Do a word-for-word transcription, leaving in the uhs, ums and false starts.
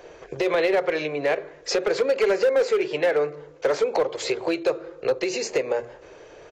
De manera preliminar, se presume que las llamas se originaron tras un cortocircuito. Noticistema.